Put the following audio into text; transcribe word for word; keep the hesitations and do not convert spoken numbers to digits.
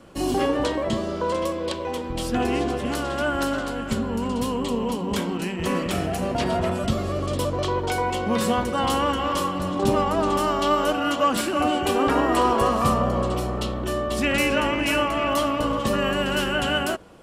Uzandan